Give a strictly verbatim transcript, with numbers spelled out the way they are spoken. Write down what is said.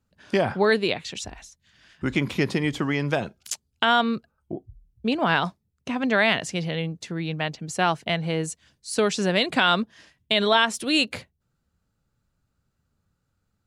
Yeah. Worthy exercise. We can continue to reinvent. Um. Meanwhile, Kevin Durant is continuing to reinvent himself and his sources of income. And last week,